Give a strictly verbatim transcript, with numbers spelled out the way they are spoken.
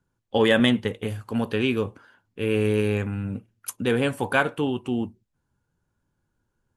Obviamente, es como te digo, eh, debes enfocar tu, tu,